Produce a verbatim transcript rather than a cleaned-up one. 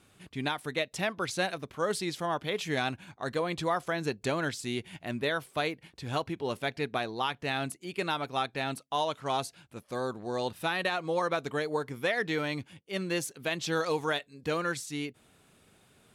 Do not forget, ten percent of the proceeds from our Patreon are going to our friends at DonorSee and their fight to help people affected by lockdowns, economic lockdowns all across the third world. Find out more about the great work they're doing in this venture over at DonorSee.